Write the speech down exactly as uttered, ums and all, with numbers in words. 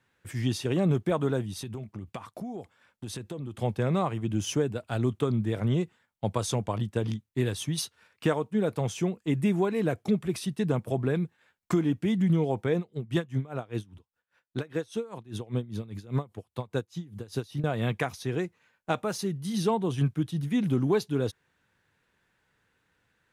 réfugiés syriens ne perdent la vie. C'est donc le parcours de cet homme de trente et un ans, arrivé de Suède à l'automne dernier, en passant par l'Italie et la Suisse, qui a retenu l'attention et dévoilé la complexité d'un problème que les pays de l'Union européenne ont bien du mal à résoudre. L'agresseur, désormais mis en examen pour tentative d'assassinat et incarcéré, a passé dix ans dans une petite ville de l'ouest de la Suisse.